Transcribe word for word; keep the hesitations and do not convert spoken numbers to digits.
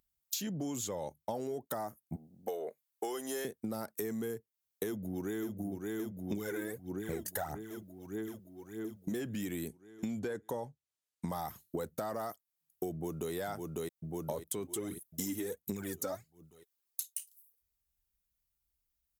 Chibuzor Onwuka bụ onye na-eme egwuregwu nwere nka mebiri ndekọ ma wetara obodo ya ọtụtụ ihe nrita.